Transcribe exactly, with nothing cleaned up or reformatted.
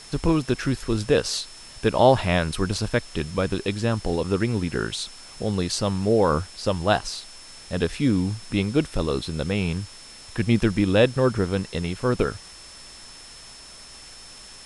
Suppose the truth was this, that all hands were disaffected by the example of the ringleaders, only some more, some less, and a few, being good fellows in the main, could neither be led nor driven any further.